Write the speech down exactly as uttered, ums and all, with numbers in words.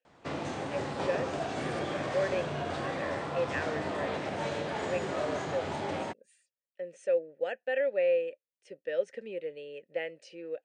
I'm just supporting each other in our journey, doing all of those things. And so, what better way to build community than to